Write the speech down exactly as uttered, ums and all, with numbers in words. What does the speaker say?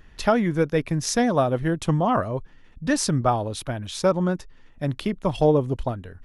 tell you that they can sail out of here tomorrow, disembowel a Spanish settlement, and keep the whole of the plunder.